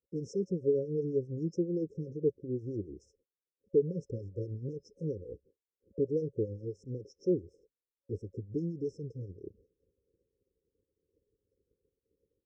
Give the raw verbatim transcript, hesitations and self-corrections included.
In such a variety of mutually contradictory views, there must have been much error, but likewise much truth, if it could be disentangled.